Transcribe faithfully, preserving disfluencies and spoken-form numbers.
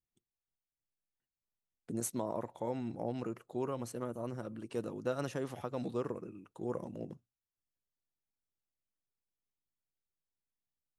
بنسمع ارقام عمر الكورة ما سمعت عنها قبل كده، وده انا شايفه حاجة مضرة للكورة عموما.